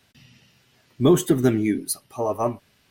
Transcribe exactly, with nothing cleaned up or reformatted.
Most of them use Pallavan.